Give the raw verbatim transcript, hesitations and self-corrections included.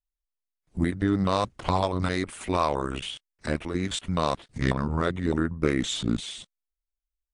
We do not pollinate flowers, at least not on a regular basis.